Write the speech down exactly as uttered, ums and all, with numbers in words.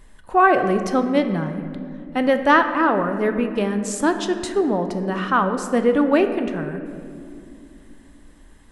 quietly till midnight, and at that hour there began such a tumult in the house that it awakened her.